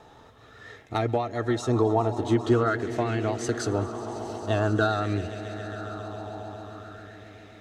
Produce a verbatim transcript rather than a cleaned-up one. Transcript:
I bought every single one at the Jeep dealer I could find, all six of them. And um,